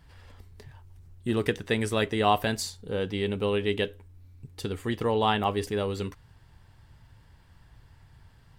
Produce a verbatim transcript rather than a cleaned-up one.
You look at the things like the offense, uh, the inability to get to the free throw line. Obviously, that was imp-